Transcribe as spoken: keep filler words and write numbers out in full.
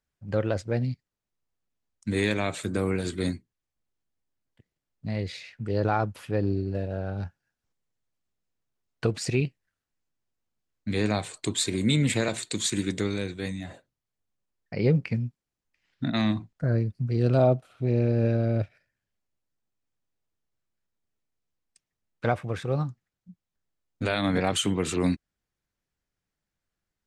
الدوري الاسباني. بيلعب في الدوري الأسباني. ماشي، بيلعب في التوب ثلاثة. بيلعب في التوب ثلاثة. مين مش هيلعب في التوب ثلاثة في الدوري الأسباني يعني؟ يمكن. اه. طيب بيلعب في بيلعب في برشلونة. لا، ما بيلعبش في برشلونة.